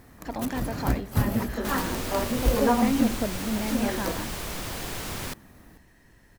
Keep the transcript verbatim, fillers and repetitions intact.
เขาต้องการจะขอรีฟันนะคะแจ้งเหตุผลนิดนึงได้ไหมคะ